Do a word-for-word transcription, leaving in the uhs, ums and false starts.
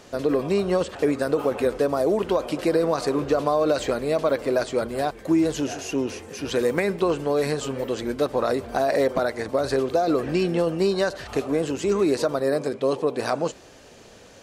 los niños, evitando cualquier tema de hurto. Aquí queremos hacer un llamado a la ciudadanía para que la ciudadanía cuiden sus, sus, sus elementos, no dejen sus motocicletas por ahí eh, para que puedan ser hurtadas. Los niños, niñas, que cuiden sus hijos y de esa manera entre todos protejamos.